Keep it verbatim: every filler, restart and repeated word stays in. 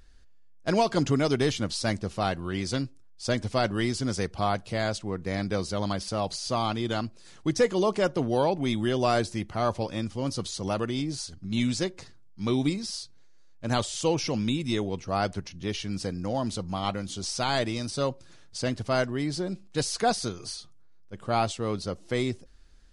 And welcome to another edition of Sanctified Reason. Sanctified Reason is a podcast where Dan Delzell and myself, Son Edom, we take a look at the world. We realize the powerful influence of celebrities, music, movies, and how social media will drive the traditions and norms of modern society. And so Sanctified Reason discusses the crossroads of faith